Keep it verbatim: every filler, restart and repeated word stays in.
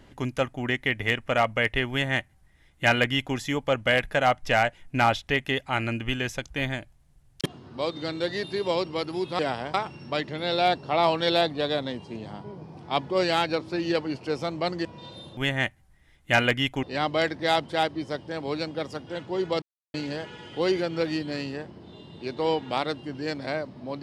Quintal कूड़े के ढेर पर आप बैठे हुए हैं। यहाँ लगी कुर्सियों पर बैठकर आप चाय नाश्ते के आनंद भी ले सकते हैं। बहुत गंदगी थी, बहुत बदबू था। यहाँ बैठने लायक, खड़ा होने लायक जगह नहीं थी यहाँ। अब तो यहाँ जब से ये स्टेशन बन गए हुए हैं, यहाँ लगी यहाँ बैठ के आप चाय पी सकते हैं, भोजन कर सकते हैं। कोई बदबू नहीं है, कोई गंदगी नहीं है। ये तो भारत की देन है। मोदी